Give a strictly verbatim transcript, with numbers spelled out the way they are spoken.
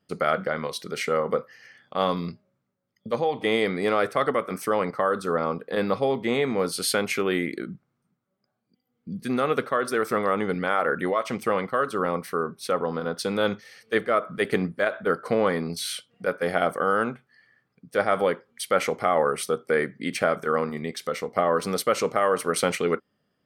a bad guy most of the show. But um, the whole game, you know, I talk about them throwing cards around, and the whole game was essentially none of the cards they were throwing around even mattered. You watch them throwing cards around for several minutes, and then they've got they can bet their coins that they have earned to have like special powers, that they each have their own unique special powers. And the special powers were essentially what